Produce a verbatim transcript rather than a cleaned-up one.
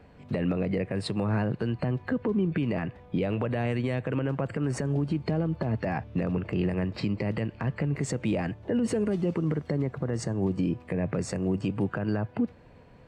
dan mengajarkan semua hal tentang kepemimpinan yang pada akhirnya akan menempatkan Sang Wuji dalam tahta, namun kehilangan cinta dan akan kesepian. Lalu sang raja pun bertanya kepada Sang Wuji, kenapa Sang Wuji bukanlah putra